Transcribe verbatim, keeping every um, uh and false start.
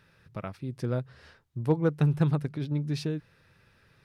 parafii i tyle. W ogóle ten temat jakoś nigdy się